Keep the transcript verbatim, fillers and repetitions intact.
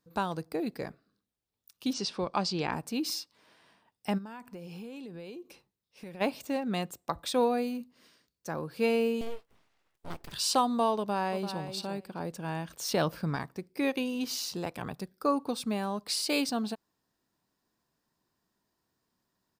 bepaalde keuken. Kies eens voor Aziatisch en maak de hele week gerechten met pak choi, taugeh, lekker sambal erbij, erbij zonder suiker uiteraard, zelfgemaakte curry's, lekker met de kokosmelk, sesamzaad.